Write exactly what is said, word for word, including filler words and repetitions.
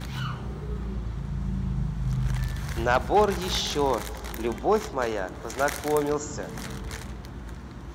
Набор еще. Любовь моя, познакомился.